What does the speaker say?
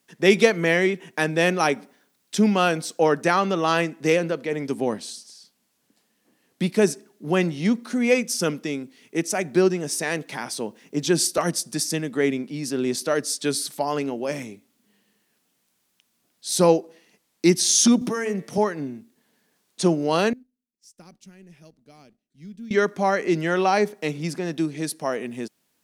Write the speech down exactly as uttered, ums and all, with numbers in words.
They get married and then like two months or down the line, they end up getting divorced. Because when you create something, it's like building a sandcastle. It just starts disintegrating easily. It starts just falling away. So it's super important to, one, stop trying to help God. You do your part in your life, and He's going to do His part in His life.